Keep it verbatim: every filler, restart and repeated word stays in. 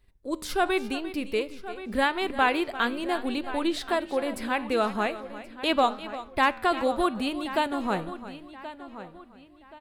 উৎসবের দিনটিতে গ্রামের বাড়ির আঙিনাগুলি পরিষ্কার করে ঝাড় দেওয়া হয় এবং টাটকা গোবর দিয়ে নিকানো হয়।